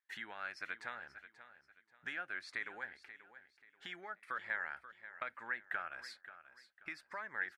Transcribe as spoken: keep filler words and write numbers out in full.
few eyes at a time. The others stayed awake. He worked for Hera, a great goddess. His primary